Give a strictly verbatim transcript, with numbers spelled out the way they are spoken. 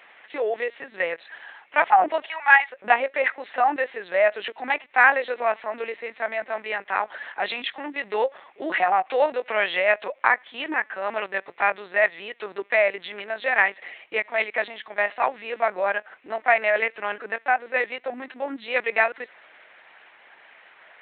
se houve esses vetos. Para falar um pouquinho mais da repercussão desses vetos, de como é que está a legislação do licenciamento ambiental, a gente convidou o relator do projeto aqui na Câmara, o deputado Zé Vitor, do P L de Minas Gerais, e é com ele que a gente conversa ao vivo agora no painel eletrônico. Deputado Zé Vitor, muito bom dia, obrigado por